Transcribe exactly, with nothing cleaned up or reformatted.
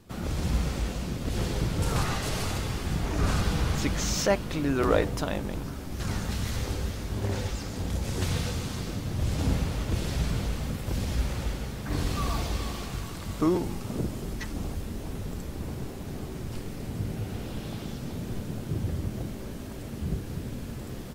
It's exactly the right timing. Boom.